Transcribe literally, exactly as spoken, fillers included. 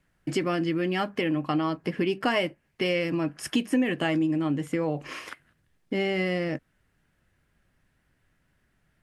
一番自分に合ってるのかなって振り返って、まあ、突き詰めるタイミングなんですよ。で、